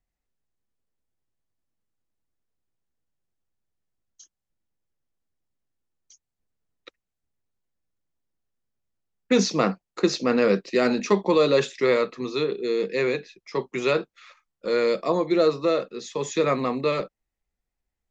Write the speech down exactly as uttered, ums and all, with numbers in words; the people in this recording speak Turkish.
Kısmen, kısmen evet. Yani çok kolaylaştırıyor hayatımızı. Ee, evet, çok güzel. Ee, ama biraz da sosyal anlamda